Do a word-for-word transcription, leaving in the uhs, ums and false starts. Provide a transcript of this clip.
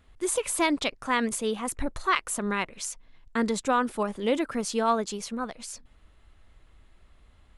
This eccentric clemency has perplexed some writers, and has drawn forth ludicrous eulogies from others.